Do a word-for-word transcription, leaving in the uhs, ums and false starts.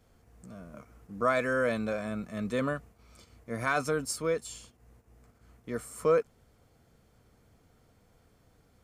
uh, brighter and, and, and dimmer. Your hazard switch, your foot